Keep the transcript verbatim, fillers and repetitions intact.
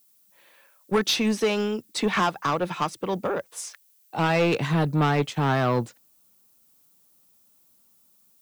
were choosing to have out-of-hospital births. I had my child